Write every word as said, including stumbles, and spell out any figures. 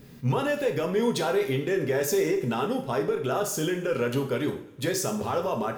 મને તે ગમ્યું જ્યારે ઇન્ડેન ગેસે એક નાનું ફાઇબર ગ્લાસ સિલિન્ડર રજૂ કર્યું જે સંભાળવા માટે